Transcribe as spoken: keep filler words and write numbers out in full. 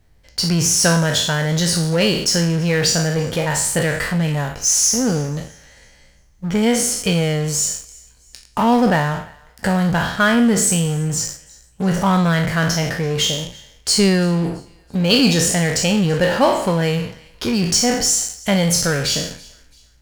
to be so much fun. And just wait till you hear some of the guests that are coming up soon. This is all about going behind the scenes with online content creation to maybe just entertain you, but hopefully give you tips and inspiration.